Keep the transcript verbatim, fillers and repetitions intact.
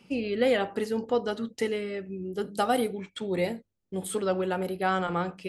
Sì, lei era presa un po' da tutte le, da, da varie culture, non solo da quella americana, ma anche